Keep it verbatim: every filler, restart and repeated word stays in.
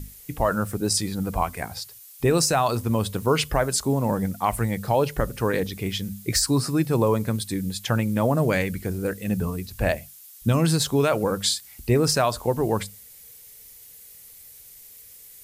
partner for this season of the podcast. De La Salle is the most diverse private school in Oregon, offering a college preparatory education exclusively to low-income students, turning no one away because of their inability to pay. Known as the school that works, De La Salle's corporate works